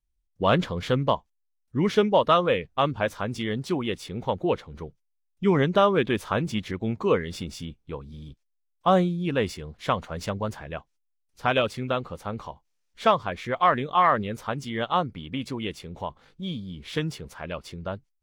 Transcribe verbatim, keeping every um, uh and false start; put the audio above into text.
完成申报。如申报单位安排残疾人就业情况过程中，用人单位对残疾职工个人信息有异议，按异议类型上传相关材料。材料清单可参考上海市二零二二年残疾人按比例就业情况异议申请材料清单。